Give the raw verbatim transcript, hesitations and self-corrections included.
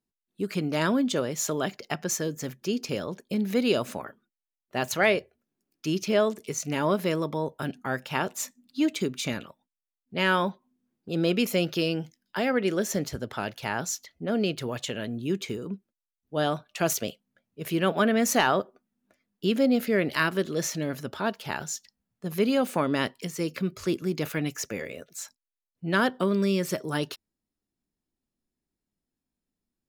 You can now enjoy select episodes of Detailed in video form. That's right, Detailed is now available on R C A T's YouTube channel. Now, you may be thinking, I already listened to the podcast, no need to watch it on YouTube. Well, trust me, if you don't want to miss out, even if you're an avid listener of the podcast, the video format is a completely different experience. Not only is it like